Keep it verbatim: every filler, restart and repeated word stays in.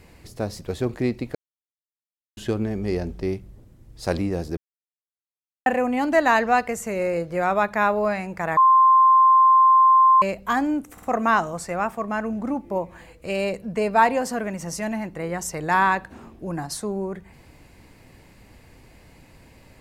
Esta situación crítica se solucione mediante salidas de... La reunión del ALBA que se llevaba a cabo en Caracas, eh, han formado, se va a formar un grupo eh, de varias organizaciones, entre ellas CELAC, UNASUR,